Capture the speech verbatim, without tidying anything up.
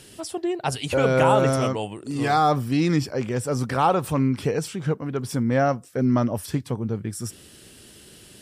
was von denen? Also ich höre äh, gar nichts mehr. So. Ja, wenig, I guess. Also gerade von K S Freak hört man wieder ein bisschen mehr, wenn man auf TikTok unterwegs ist.